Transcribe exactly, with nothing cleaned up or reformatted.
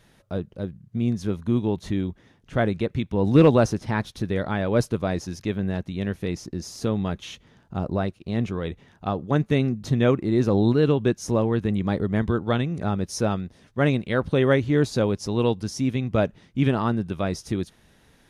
a, a means of Google to try to get people a little less attached to their iOS devices, given that the interface is so much uh, like Android. Uh, one thing to note, it is a little bit slower than you might remember it running. Um, it's um, running in AirPlay right here, so it's a little deceiving, but even on the device too, it's